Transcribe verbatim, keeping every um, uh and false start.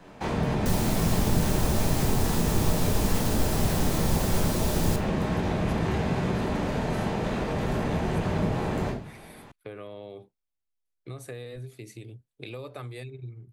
Pero no sé, es difícil. Y luego también